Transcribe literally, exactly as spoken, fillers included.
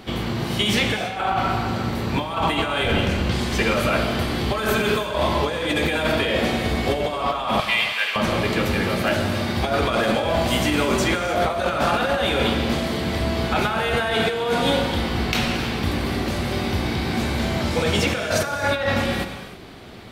肘から回っていかないようにしてください。これすると親指抜けなくてオーバーターンの原因になりますので気をつけてください。あくまでも肘の内側が体から離れないように離れないようにこの肘から下だけ